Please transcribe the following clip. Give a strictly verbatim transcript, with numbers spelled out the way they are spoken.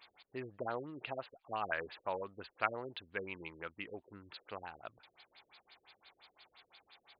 His downcast eyes followed the silent veining of the oaken slab.